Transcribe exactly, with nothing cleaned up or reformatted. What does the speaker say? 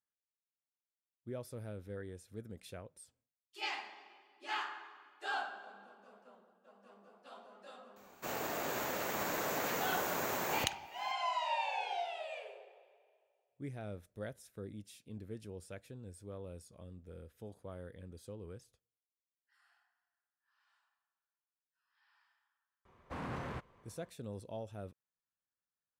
We also have various rhythmic shouts. We have breaths for each individual section, as well as on the full choir and the soloist. The sectionals all have